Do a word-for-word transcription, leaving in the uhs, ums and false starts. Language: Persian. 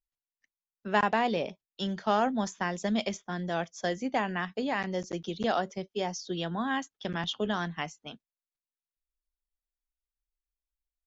و بله، این کار مستلزم استانداردسازی در نحوه اندازهگیری عاطفی از سوی ما است که مشغول آن هستیم.